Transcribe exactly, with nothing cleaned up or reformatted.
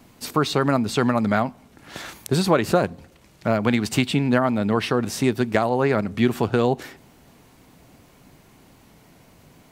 his first sermon on the Sermon on the Mount. This is what he said uh, when he was teaching there on the north shore of the Sea of Galilee on a beautiful hill